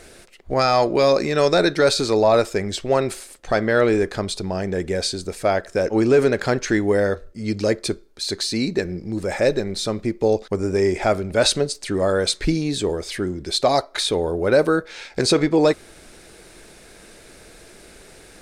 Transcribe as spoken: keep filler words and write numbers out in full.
Wow. Well, you know, that addresses a lot of things. One f- primarily that comes to mind, I guess, is the fact that we live in a country where you'd like to succeed and move ahead. And some people, whether they have investments through R S Ps or through the stocks or whatever, and some people like